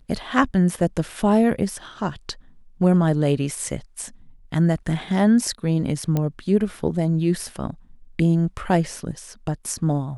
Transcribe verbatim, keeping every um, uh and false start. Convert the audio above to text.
It happens that the fire is hot where my lady sits, and that the hand screen is more beautiful than useful, being priceless but small.